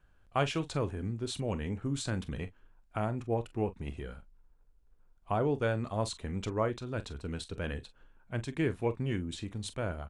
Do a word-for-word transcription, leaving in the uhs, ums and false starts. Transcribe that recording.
I shall tell him this morning who sent me, and what brought me here. I will then ask him to write a letter to Mister Bennet, and to give what news he can spare.